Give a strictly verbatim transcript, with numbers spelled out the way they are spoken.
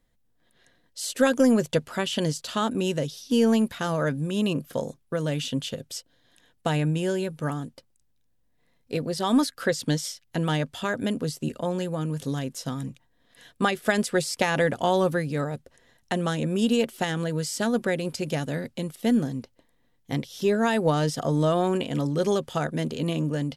Struggling with depression has taught me the healing power of meaningful relationships, by Amelia Bront. It was almost Christmas, and my apartment was the only one with lights on. My friends were scattered all over Europe, and my immediate family was celebrating together in Finland. And here I was, alone in a little apartment in England,